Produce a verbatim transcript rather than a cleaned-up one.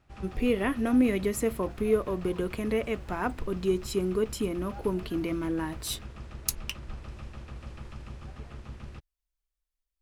Mpira nomiyo Joseph Opiyo obedo kende e pap odiechieng' gotieno kuom kinde malach.